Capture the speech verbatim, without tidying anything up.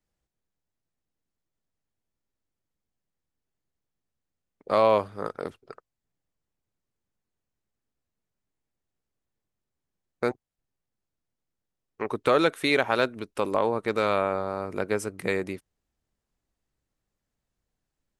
اه. انا كنت اقول لك في رحلات بتطلعوها كده الاجازه الجايه دي.